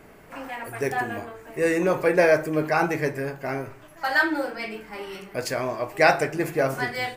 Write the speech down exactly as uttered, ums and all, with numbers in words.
देख तुम ये इन पहले तुम्हें कहाँ दिखाए थे? कहाँ? पलमनूर में दिखाई है। अच्छा, अब क्या तकलीफ क्या होती है?